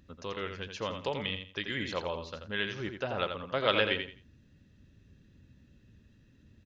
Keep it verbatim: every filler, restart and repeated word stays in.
organisatsioon Tommi tegi ühisavalduse, millele juhib tähelepanu väga leviv